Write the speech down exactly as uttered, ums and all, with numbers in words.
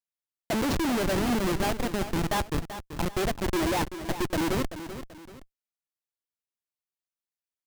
També s'hauria de venir nosaltres al comptable, el Pere Cornellà, aquí també.